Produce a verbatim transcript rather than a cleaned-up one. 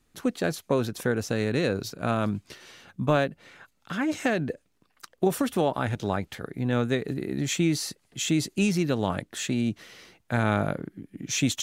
which I suppose it's fair to say it is. Um, but I had, well, first of all, I had liked her. You know, the, she's she's easy to like. She uh, she's